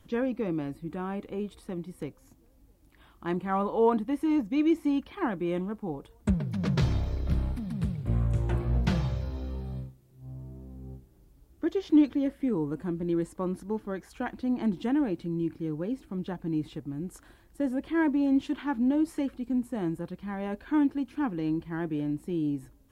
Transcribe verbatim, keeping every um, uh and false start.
Jerry Gomez, who died aged seventy-six. I'm Carol Orr, and this is B B C Caribbean Report. British Nuclear Fuel, the company responsible for extracting and generating nuclear waste from Japanese shipments, says the Caribbean should have no safety concerns at a carrier currently travelling Caribbean seas.